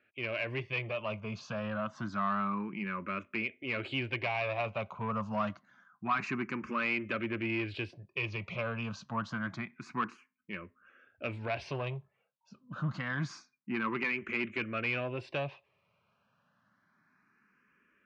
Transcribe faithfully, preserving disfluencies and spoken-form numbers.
you know, everything that, like, they say about Cesaro, you know, about being, you know, he's the guy that has that quote of, like, why should we complain? W W E is just, is a parody of sports entertain, sports, you know, of wrestling. So who cares? You know, we're getting paid good money and all this stuff.